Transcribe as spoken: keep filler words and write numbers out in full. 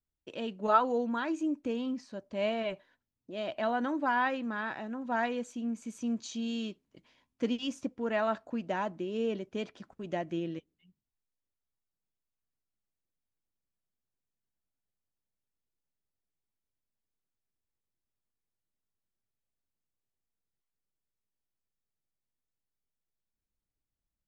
é igual ou mais intenso até, é, ela não vai, ma- ela não vai assim se sentir triste por ela cuidar dele, ter que cuidar dele.